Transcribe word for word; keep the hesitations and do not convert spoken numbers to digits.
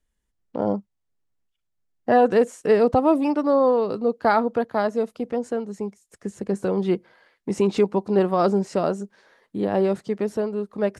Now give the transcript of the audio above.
Ah. É, esse- eu tava vindo no, no carro pra casa e eu fiquei pensando, assim, que que essa questão de me sentir um pouco nervosa, ansiosa. E aí eu fiquei pensando como é que